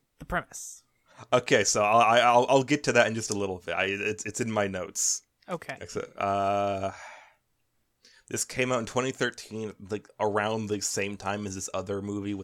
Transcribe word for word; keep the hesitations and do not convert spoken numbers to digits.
the premise. Okay, so I'll I'll, I'll get to that in just a little bit. I, it's it's in my notes. Okay. Uh, this came out in twenty thirteen, like around the same time as this other movie